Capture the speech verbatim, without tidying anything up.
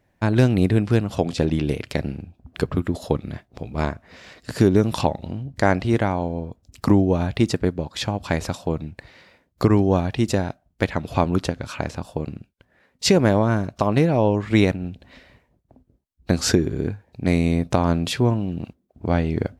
เรื่องนี้เพื่อนๆคงจะรีเลทกันกับทุกๆคนนะผมว่าก็คือเรื่องของการที่เรากลัวที่จะไปบอกชอบใครสักคนกลัวที่จะไปทำความรู้จักกับใครสักคนเชื่อไหมว่าตอนที่เราเรียนหนังสือในตอนช่วงวัยแบบ